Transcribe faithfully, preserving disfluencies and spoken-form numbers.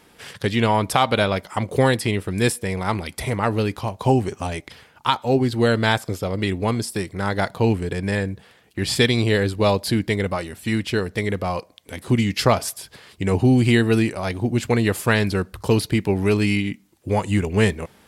Because, you know, on top of that, like, I'm quarantining from this thing. Like, I'm like, damn, I really caught COVID. Like, I always wear a mask and stuff. I made one mistake. Now I got COVID. And then you're sitting here as well, too, thinking about your future or thinking about, like, who do you trust? You know, who here really, like, who, which one of your friends or close people really want you to win?